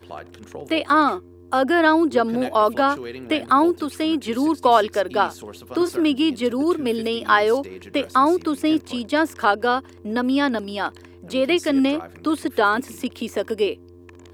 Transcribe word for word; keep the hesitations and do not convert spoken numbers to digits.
ते हां, अगर अ'ऊं जम्मू औगा ते अ'ऊं तुसें जरूर कॉल करगा, तुस मिगी जरूर मिलने ई आएओ ते अ'ऊं तुसें चीजां सखागा नमियां नमियां जेह्दे कन्नै तुस डांस सिक्खी सकगे।